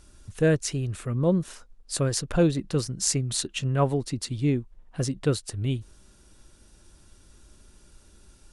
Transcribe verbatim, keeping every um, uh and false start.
thirteen for a month, so I suppose it doesn't seem such a novelty to you as it does to me.